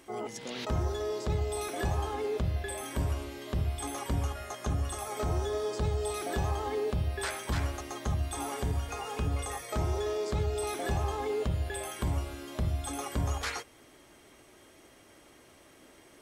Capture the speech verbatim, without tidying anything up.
I think it's going.